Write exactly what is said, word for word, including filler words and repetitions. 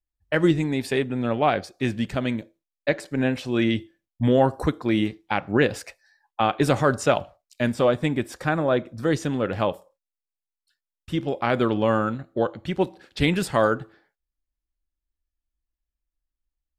everything they've saved in their lives is becoming exponentially more quickly at risk, uh, is a hard sell. And so I think it's kind of like, it's very similar to health. People either learn or people, change is hard.